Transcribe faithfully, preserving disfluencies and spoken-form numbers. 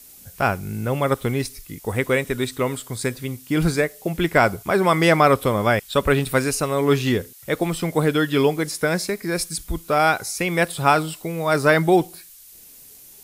Tá, não maratonista, que correr quarenta e dois quilômetros com cento e vinte quilos é complicado. Mas uma meia maratona, vai. Só pra gente fazer essa analogia. É como se um corredor de longa distância quisesse disputar cem metros rasos com o Usain Bolt.